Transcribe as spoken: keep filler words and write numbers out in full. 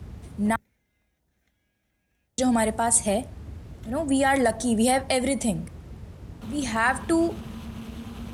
ना जो हमारे पास है, you know we are lucky, we have everything, we have to